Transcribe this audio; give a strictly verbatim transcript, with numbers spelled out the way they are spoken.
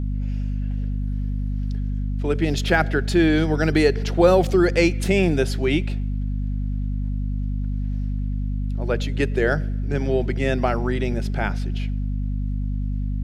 Philippians chapter two, we're going to be at twelve through eighteen this week. I'll let you get there, then we'll begin by reading this passage.